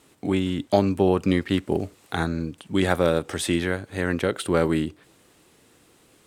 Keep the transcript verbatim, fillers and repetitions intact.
we onboard new people, and we have a procedure here in Juxt where we